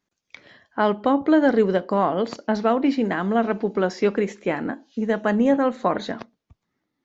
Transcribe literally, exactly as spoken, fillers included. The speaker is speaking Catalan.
El poble de Riudecols es va originar amb la repoblació cristiana i depenia d'Alforja.